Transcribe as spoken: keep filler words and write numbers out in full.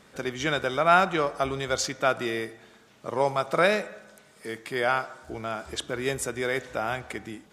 televisione e della radio all'Università di Roma tre, eh, che ha una esperienza diretta anche di